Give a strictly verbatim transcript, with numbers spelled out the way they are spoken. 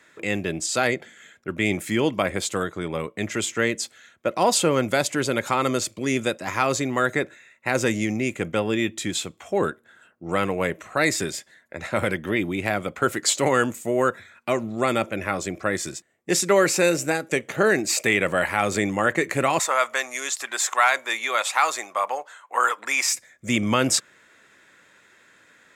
end in sight. They're being fueled by historically low interest rates, but also investors and economists believe that the housing market has a unique ability to support runaway prices. And I would agree, we have a perfect storm for a run-up in housing prices. Isidore says that the current state of our housing market could also have been used to describe the U S housing bubble, or at least the months